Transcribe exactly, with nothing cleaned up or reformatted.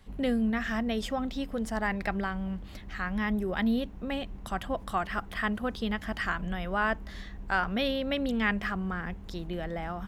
หนึ่งนะคะในช่วงที่คุณสรัญกำลังหางานอยู่อันนี้ไม่ขอโทษขอทานโทษทีนะคะถามหน่อยว่าเอ่อไม่ไม่มีงานทำมากี่เดือนแล้ว